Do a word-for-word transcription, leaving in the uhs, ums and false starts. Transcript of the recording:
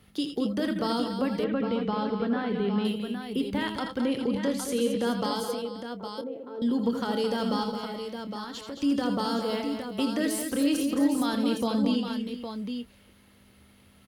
कि उद्धर बाग बड़े बड़े बाग बनाए दे ने, इत्थै अपने उद्धर सेब दा बाग, आलू बुखारे दा बाग, नाशपती दा बाग है, इधर स्प्रे स्प्रू मारनी पौंदी।